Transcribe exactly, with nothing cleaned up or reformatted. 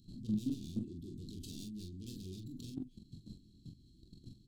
kemudian untuk pekerjaan yang mereka lakukan